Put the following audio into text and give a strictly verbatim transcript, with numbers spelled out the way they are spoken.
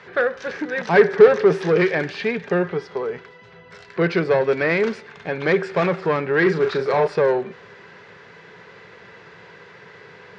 Purposely. I purposely, and she purposefully, butchers all the names and makes fun of Flandres, which is also